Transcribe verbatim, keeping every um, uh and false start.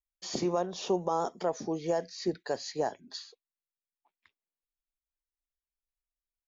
S'hi van sumar refugiats circassians.